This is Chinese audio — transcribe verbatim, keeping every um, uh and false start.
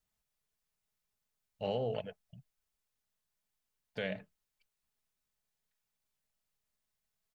哦，我的对，